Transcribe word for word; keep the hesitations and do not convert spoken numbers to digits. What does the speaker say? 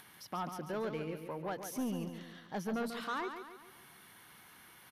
responsibility for what's seen as the most high